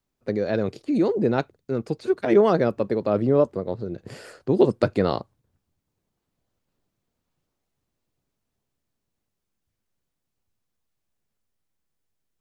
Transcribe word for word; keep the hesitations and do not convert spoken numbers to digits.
だけど、え、でも結局読んでな、途中から読まなくなったってことは微妙だったのかもしれない。どこだったっけな。